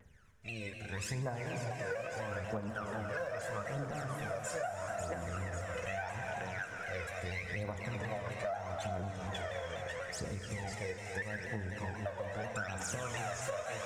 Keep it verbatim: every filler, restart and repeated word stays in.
Y resigna eso en cuenta de su agenda de la vida real. Este, es bastante complicado, mucho, mucho. Sí, hay que tener un, una completa razón.